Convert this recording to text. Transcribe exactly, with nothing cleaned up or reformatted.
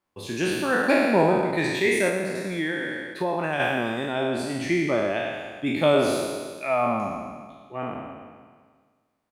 So just for a quick moment, because Chase Edmonds, two year, twelve and a half million, I was intrigued by that because, um, well